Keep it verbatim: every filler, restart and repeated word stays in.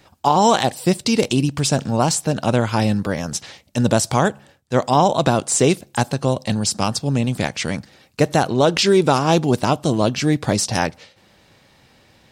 All at fifty to eighty percent less than other high-end brands. And the best part? They're all about safe, ethical, and responsible manufacturing. Get that luxury vibe without the luxury price tag.